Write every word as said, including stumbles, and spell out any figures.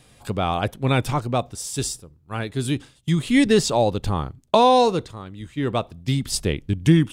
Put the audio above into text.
about I, when I talk about the system, right? Because you hear this all the time. All the time you hear about the deep state, the deep